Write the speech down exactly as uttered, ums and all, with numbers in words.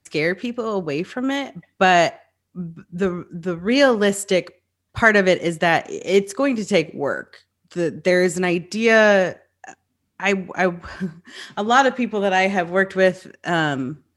scare people away from it. But the the realistic part of it is that it's going to take work. The, there's an idea. I, I, a lot of people that I have worked with, um,